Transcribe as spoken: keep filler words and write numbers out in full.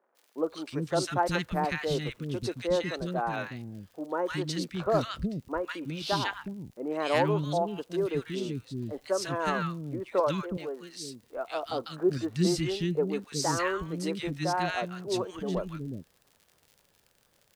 looking for some type of cachet, but took a chance on a guy who might just be cooked, might be shot, and he had all those off-the-field issues, and somehow you thought it was a, a good decision, it was sound to give this guy a two, you know what?